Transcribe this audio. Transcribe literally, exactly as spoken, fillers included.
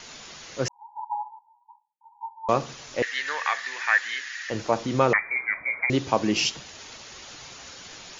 A Dino Abdul Hadi and Fatima published.